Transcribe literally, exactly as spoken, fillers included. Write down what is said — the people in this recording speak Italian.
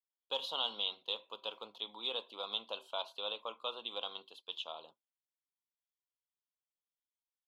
Personalmente, poter contribuire attivamente al festival è qualcosa di veramente speciale.